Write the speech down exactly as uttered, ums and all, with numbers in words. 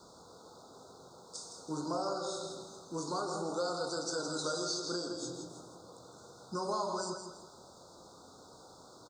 os mais, os mais vulgares até servem para esses presos. Não há alguém